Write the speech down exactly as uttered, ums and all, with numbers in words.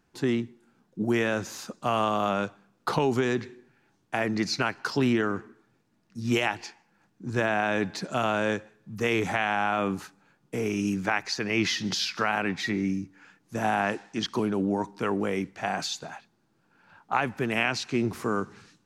with uh, COVID, and it's not clear yet that uh, they have a vaccination strategy that is going to work their way past that. I've been asking for